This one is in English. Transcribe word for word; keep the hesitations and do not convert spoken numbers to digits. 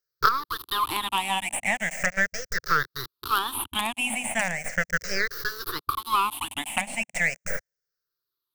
Almost no antibiotics ever from our meat department. Plus, five easy sides for prepared foods and cool off with refreshing drinks.